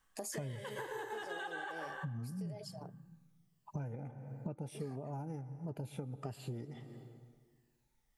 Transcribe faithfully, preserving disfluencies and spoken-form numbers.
私はので出題者。はい、私は、私は昔